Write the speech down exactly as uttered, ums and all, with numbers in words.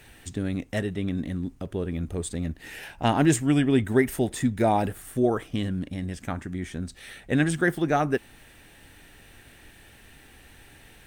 doing editing and, and uploading and posting, and uh, I'm just really really grateful to God for him and his contributions, and I'm just grateful to God that